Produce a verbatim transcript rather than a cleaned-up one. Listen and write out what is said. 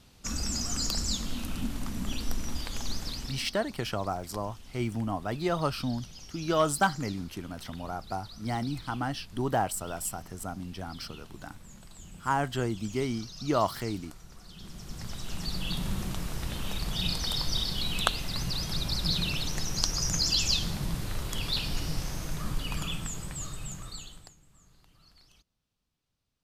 بیشتر کشاورزا، حیوونا و گیاهاشون تو یازده میلیون کیلومتر مربع، یعنی همش دو درصد از سطح زمین جمع شده بودن. هر جای دیگه ای یا خیلی.